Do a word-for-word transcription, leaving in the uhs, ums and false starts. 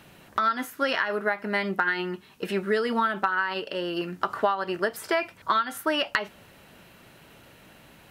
Honestly, I would recommend buying, if you really want to buy a, a quality lipstick, honestly, I